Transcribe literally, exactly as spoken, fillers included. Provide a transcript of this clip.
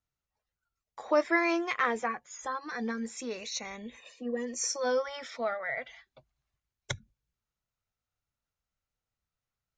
Quivering as at some annunciation, she went slowly forward.